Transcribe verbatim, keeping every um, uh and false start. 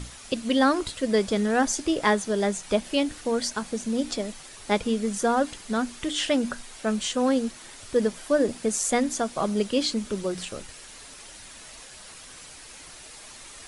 It belonged to the generosity as well as defiant force of his nature that he resolved not to shrink from showing to the full his sense of obligation to Bulstrode.